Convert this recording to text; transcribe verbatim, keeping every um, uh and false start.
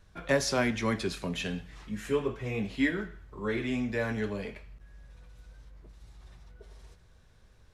S I jointus function. You feel the pain here, radiating down your leg.